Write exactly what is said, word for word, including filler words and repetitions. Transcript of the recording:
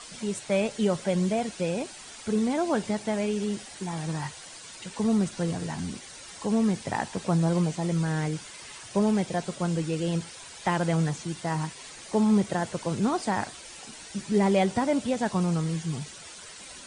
dijiste y ofenderte, primero volteate a ver y di, la verdad, yo cómo me estoy hablando, cómo me trato cuando algo me sale mal, cómo me trato cuando llegué tarde a una cita, cómo me trato con, no, o sea, la lealtad empieza con uno mismo.